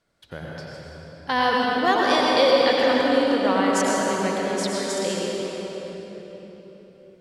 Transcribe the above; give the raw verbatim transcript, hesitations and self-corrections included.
Respect. Um, well, it, it accompanied the rise of the regular sports stadium.